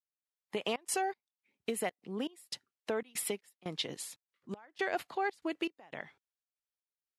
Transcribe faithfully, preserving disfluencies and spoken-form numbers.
The answer is at least thirty-six inches. Larger, of course, would be better.